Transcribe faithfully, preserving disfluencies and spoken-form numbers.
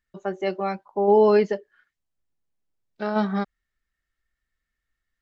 fazer alguma coisa. Aham.